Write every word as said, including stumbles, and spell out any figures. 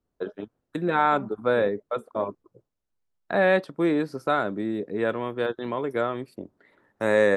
Pilhado, velho, faz falta. É, tipo isso, sabe? E, e era uma viagem mó legal, enfim.